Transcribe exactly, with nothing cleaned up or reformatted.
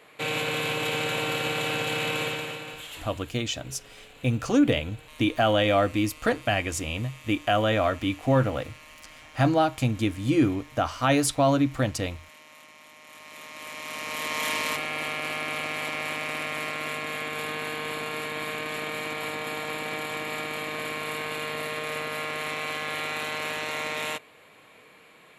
publications, including the L A R B's print magazine, the L A R B Quarterly. Hemlock can give you the highest quality printing